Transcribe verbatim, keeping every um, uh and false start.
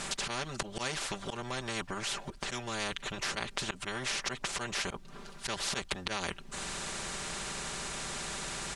time, the wife of one of my neighbors, with whom I had contracted a very strict friendship, fell sick and died.